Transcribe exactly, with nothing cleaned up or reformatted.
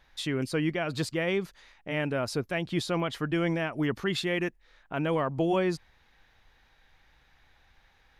you. And so you guys just gave. And uh, so thank you so much for doing that. We appreciate it. I know our boys